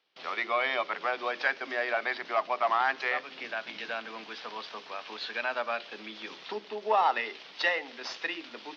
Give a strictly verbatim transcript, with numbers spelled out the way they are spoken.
Te lo dico io, per quelle duecentomila al mese più la quota mance. Ma perché la piglia tanto con questo posto qua? Fosse canata parte il migliore. Tutto uguale, gente, strill,